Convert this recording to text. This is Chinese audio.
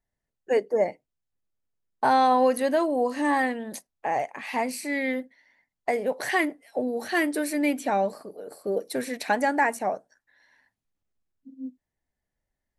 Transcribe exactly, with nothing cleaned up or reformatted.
对对。嗯，我觉得武汉，哎，还是，哎，汉武汉就是那条河河，就是长江大桥。